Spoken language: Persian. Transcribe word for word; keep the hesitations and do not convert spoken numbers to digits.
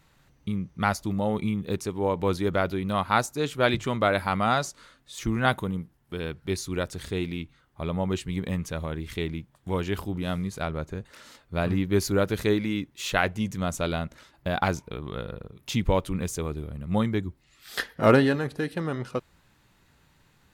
این مصدوما و این اتفاق بازی بد و اینا هستش، ولی چون برای همه است شروع نکنیم به صورت خیلی، حالا ما بهش میگیم انتحاری، خیلی واژه خوبی هم نیست البته، ولی به صورت خیلی شدید مثلا از چیپاتون استفاده کنید. ما این بگو. آره یه نکته که من میخواد